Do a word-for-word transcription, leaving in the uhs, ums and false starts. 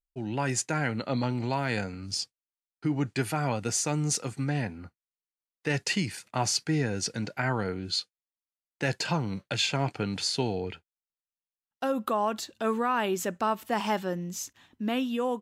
lies down among lions, who would devour the sons of men. Their teeth are spears and arrows, their tongue a sharpened sword. O God, arise above the heavens. May your